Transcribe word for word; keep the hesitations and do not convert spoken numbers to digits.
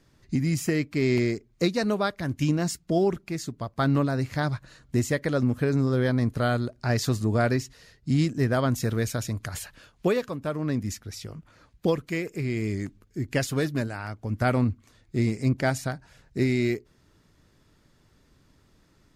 Y dice que ella no va a cantinas porque su papá no la dejaba. Decía que las mujeres no debían entrar a esos lugares y le daban cervezas en casa. Voy a contar una indiscreción, porque eh, que a su vez me la contaron eh, en casa. Eh,